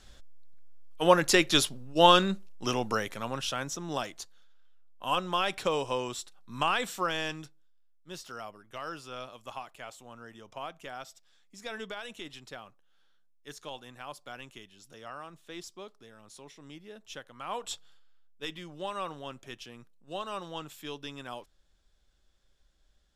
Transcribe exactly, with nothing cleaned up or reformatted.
I want to take just one little break, and I want to shine some light on my co-host, my friend, Mister Albert Garza of the Hotcast One Radio podcast. He's got a new batting cage in town. It's called In-House Batting Cages. They are on Facebook. They are on social media. Check them out. They do one-on-one pitching, one-on-one fielding and out.